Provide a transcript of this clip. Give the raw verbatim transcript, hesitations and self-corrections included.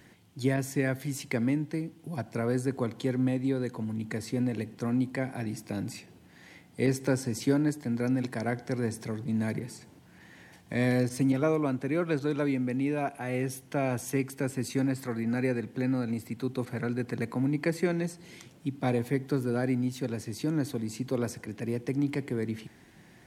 ya sea físicamente o a través de cualquier medio de comunicación electrónica a distancia. Estas sesiones tendrán el carácter de extraordinarias. Eh, señalado lo anterior, les doy la bienvenida a esta sexta sesión extraordinaria del Pleno del Instituto Federal de Telecomunicaciones y para efectos de dar inicio a la sesión les solicito a la Secretaría Técnica que verifique.